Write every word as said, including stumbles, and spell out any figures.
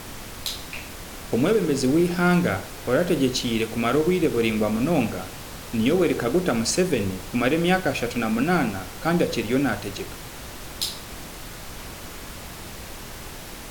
Omwebembezi w'ihanga orategekiire kumara obwire buringwa munonga ni Yoweri Kaguta Museveni kumara emyaka ashatu na munana kandi akiriyo nategeka.